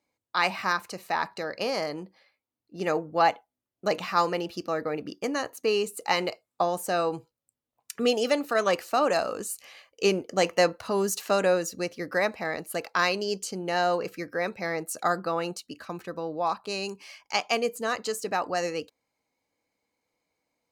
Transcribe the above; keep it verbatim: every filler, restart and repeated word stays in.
I have to factor in, you know, what, like how many people are going to be in that space. And also, I mean, even for like photos, in like the posed photos with your grandparents, like I need to know if your grandparents are going to be comfortable walking. And it's not just about whether they